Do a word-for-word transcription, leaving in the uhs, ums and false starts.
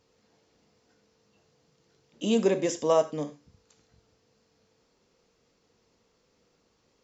игры бесплатно